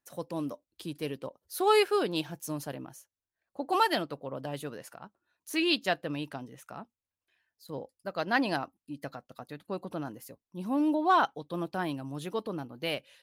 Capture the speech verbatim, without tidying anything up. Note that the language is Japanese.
ほとんど聞いてると。そういう風に発音されます。ここまでのところ大丈夫ですか？次行っちゃってもいい感じですか？そう。だから何が言いたかったかというと、こういうことなんですよ。日本語は音の単位が文字ごとなので、